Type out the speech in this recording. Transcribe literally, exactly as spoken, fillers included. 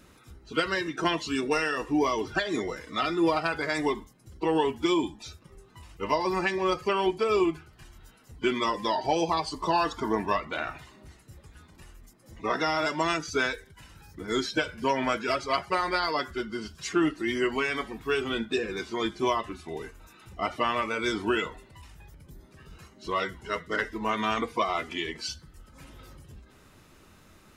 So that made me constantly aware of who I was hanging with. And I knew I had to hang with thorough dudes. If I wasn't hanging with a thorough dude, then the, the whole house of cards could have been brought down. But I got that mindset. It stepped on my job. So I found out like the, the truth, either laying up in prison and dead. There's only two options for you. I found out that is real. So I got back to my nine to five gigs.